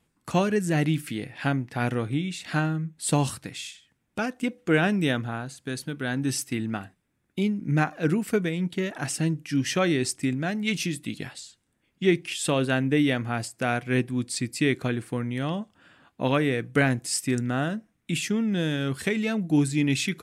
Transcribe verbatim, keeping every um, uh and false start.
کار ظریفیه، هم طراحیش هم ساختش. بعد یه برندی هم هست به اسم برند استیلمن. این معروفه به این که اصلا جوشای استیلمن یه چیز دیگه است. یک سازنده‌ای هم هست در ردوود سیتی کالیفرنیا، آقای برنت استیلمن. ایشون خیلی هم گزینشی